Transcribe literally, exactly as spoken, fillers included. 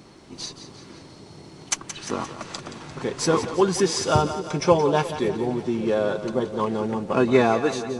Just that. Okay, so what does this um, control on the left do, the one with the, uh, the red nine nine nine button? Uh, yeah, this